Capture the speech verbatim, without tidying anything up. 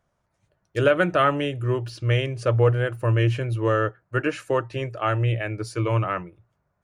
eleventh Army Group's main subordinate formations were British fourteenth Army and the Ceylon Army.